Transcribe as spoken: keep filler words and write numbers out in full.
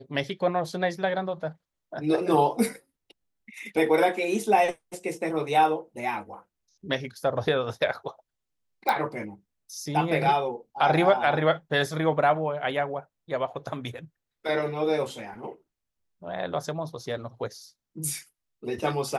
México no es una isla grandota. No, no. Recuerda que isla es que esté rodeado de agua. México está rodeado de agua. Claro que no. Sí, está pegado. A... Arriba, arriba, pero es Río Bravo, hay agua, y abajo también. Pero no de océano. Bueno, lo hacemos océano, pues. Le echamos